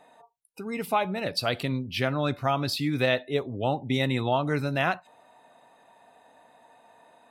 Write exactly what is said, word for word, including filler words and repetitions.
three to five minutes. I can generally promise you that it won't be any longer than that.